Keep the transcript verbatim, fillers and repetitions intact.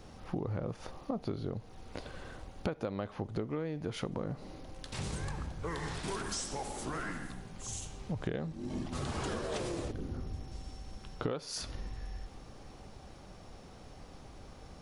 Full health. Hát ez jó. Petem meg fog döglölni, de se baj. Oké. Okay. Kösz.